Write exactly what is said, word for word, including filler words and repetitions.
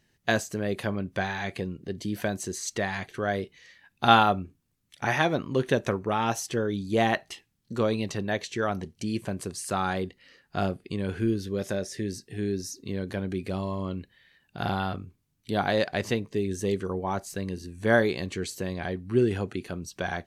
Estime coming back and the defense is stacked, right? Um, I haven't looked at the roster yet going into next year on the defensive side of, you know, who's with us, who's, who's, you know, going to be going. Um, yeah, I, I think the Xavier Watts thing is very interesting. I really hope he comes back.